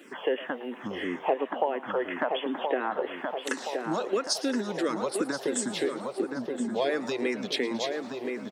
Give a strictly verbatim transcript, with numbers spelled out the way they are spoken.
sessions have applied for exception status. What, what's the new drug? What's the definition? Why have they made the change?